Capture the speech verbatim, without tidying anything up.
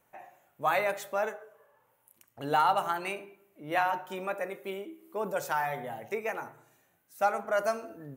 Y अक्ष पर लाभ हानि या कीमत यानी पी को दर्शाया गया है, ठीक है ना। सर्वप्रथम